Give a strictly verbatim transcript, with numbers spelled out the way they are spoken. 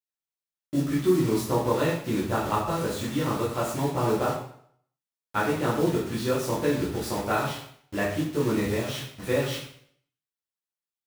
Ou plutôt une hausse temporaire qui ne tardera pas à subir un retracement par le bas? Avec un bond de plusieurs centaines de pourcentages, la crypto-monnaie Verge, Verge